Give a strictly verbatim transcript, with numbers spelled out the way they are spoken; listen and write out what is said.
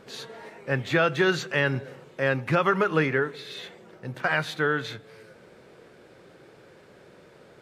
and judges and, and government leaders and pastors